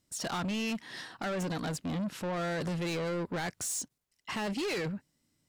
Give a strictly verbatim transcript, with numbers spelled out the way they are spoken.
To Ami, our resident lesbian, for the video Rex. Have you